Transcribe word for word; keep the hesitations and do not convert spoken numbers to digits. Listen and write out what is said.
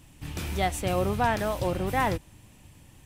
ya sea urbano o rural.